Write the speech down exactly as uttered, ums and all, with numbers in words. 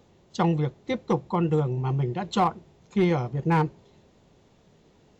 trong việc tiếp tục con đường mà mình đã chọn khi ở Việt Nam.